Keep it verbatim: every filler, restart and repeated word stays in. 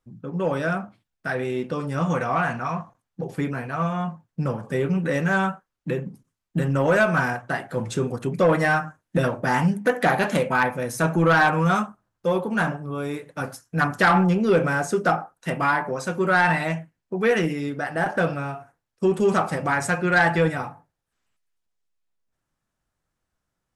Đúng rồi á, tại vì tôi nhớ hồi đó là nó bộ phim này nó nổi tiếng đến ờ, đến đến nỗi á mà tại cổng trường của chúng tôi nha đều bán tất cả các thẻ bài về Sakura luôn á. Tôi cũng là một người ở nằm trong những người mà sưu tập thẻ bài của Sakura này. Không biết thì bạn đã từng ờ, thu thu thập thẻ bài Sakura chưa nhở?